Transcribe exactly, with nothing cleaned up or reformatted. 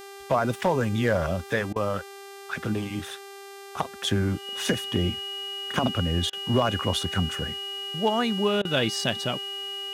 By the following year, there were, I believe, up to fifty companies right across the country. Why were they set up?